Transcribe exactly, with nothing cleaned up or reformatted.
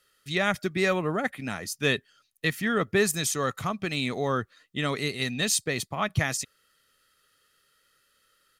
you have to be able to recognize that if you're a business or a company or, you know, in, in this space, podcasting,